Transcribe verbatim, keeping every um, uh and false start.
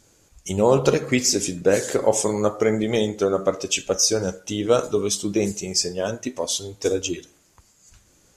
Inoltre quiz e feedback offrono un apprendimento e una partecipazione attiva dove studenti e insegnanti possono interagire.